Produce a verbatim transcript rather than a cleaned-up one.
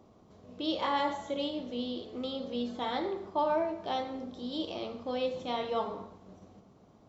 B R Sreenivasan Khor Ean Ghee and Koeh Sia Yong